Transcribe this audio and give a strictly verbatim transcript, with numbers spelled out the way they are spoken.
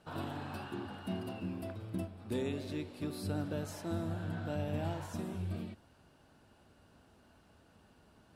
Desde que o samba é samba é assim.